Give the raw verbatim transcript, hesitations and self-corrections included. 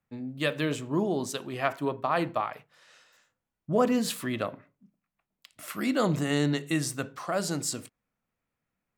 and yet there's rules that we have to abide by. What is freedom? Freedom then is the presence of